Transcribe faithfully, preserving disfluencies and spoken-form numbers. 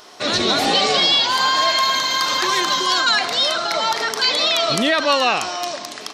Не было!